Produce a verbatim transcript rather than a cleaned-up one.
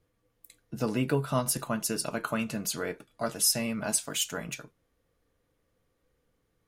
The legal consequences of acquaintance rape are the same as for stranger.